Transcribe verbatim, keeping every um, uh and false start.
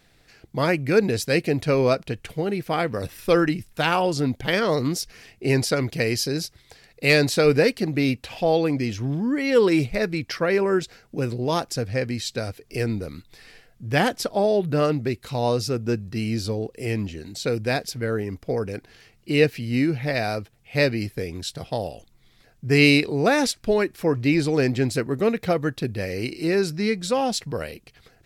My goodness, they can tow up to twenty-five or thirty thousand pounds in some cases. And so they can be hauling these really heavy trailers with lots of heavy stuff in them. That's all done because of the diesel engine. So that's very important if you have heavy things to haul. The last point for diesel engines that we're going to cover today is the exhaust brake.